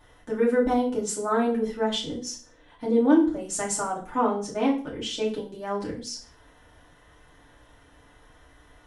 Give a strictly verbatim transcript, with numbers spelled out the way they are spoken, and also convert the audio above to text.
The riverbank is lined with rushes, and in one place I saw the prongs of antlers shaking the elders.